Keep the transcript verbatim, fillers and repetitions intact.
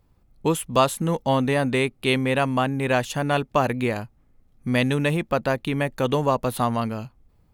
ਉਸ ਬੱਸ ਨੂੰ ਆਉਂਦਿਆਂ ਦੇਖ ਕੇ ਮੇਰਾ ਮਨ ਨਿਰਾਸ਼ਾ ਨਾਲ ਭਰ ਗਿਆ। ਮੈਨੂੰ ਨਹੀਂ ਪਤਾ ਕਿ ਮੈਂ ਕਦੋਂ ਵਾਪਸ ਆਵਾਂਗਾ।